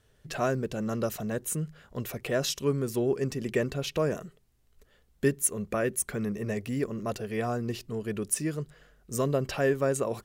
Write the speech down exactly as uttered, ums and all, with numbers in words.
digital miteinander vernetzen und Verkehrsströme so intelligenter steuern. Bits und Bytes können Energie und Material nicht nur reduzieren, sondern teilweise auch